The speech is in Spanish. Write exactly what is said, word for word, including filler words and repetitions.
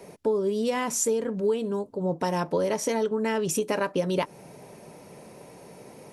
podría ser bueno como para poder hacer alguna visita rápida? Mira,